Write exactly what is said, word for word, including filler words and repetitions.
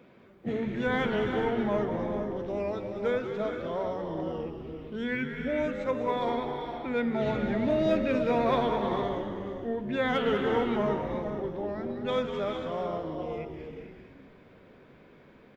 Viene come de Satan, il faut savoir les monuments des armes, ou bien le dôme de Satan.